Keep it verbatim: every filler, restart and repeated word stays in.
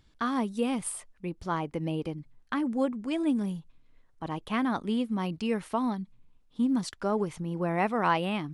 "Ah, yes," replied the maiden, "I would willingly, but I cannot leave my dear fawn. He must go with me wherever I am."